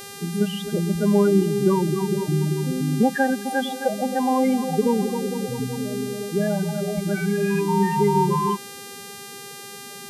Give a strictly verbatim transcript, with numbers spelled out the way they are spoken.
Видно, что это мой дом. Мне кажется, что это мой друг. Я вожу неделю.